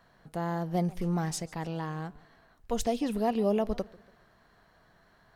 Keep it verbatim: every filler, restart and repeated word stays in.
τα δεν θυμάσαι καλά, πως τα έχεις βγάλει όλα από το